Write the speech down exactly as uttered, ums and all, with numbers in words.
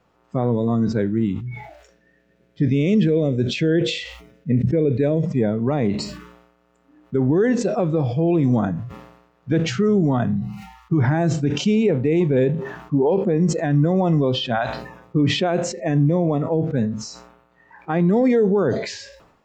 Follow along as I read. To the angel of the church in Philadelphia write, the words of the Holy One, the true One, who has the key of David, who opens and no one will shut, who shuts and no one opens. I know your works,